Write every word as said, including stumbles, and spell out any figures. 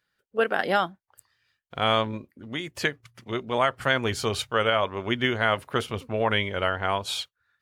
What about y'all? Um, we took, well, our family's so spread out, but we do have Christmas morning at our house.